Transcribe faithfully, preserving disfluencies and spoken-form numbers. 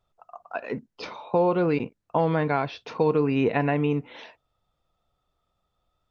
I, totally. Oh my gosh, totally. And I mean,